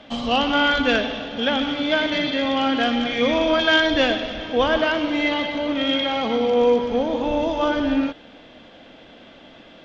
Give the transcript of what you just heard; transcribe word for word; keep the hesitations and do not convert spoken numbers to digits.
صمد لم يلد ولم يولد ولم يكن له كفوا